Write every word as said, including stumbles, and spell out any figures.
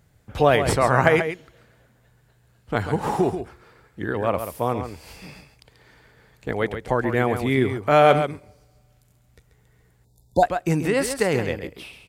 place, all right? Like, ooh, you're a lot of fun. Can't wait to party down with you. Um, but in this day and age,